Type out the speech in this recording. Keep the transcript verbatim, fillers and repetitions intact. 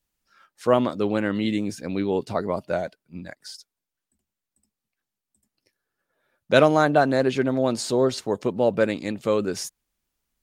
from the winter meetings, and we will talk about that next. bet online dot net is your number one source for football betting info this